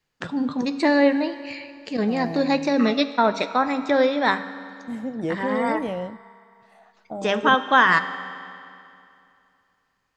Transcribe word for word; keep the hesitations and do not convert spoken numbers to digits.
Không không biết chơi luôn ấy. Kiểu như là tôi hay À, chơi mấy cái trò trẻ con hay chơi ấy bà. dễ thương quá À, nhỉ. Ờ, chém thì hoa quả.